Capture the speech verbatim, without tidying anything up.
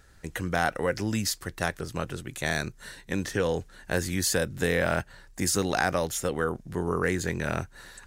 and combat, or at least protect as much as we can until, as you said, they, uh, these little adults that we're we're raising uh,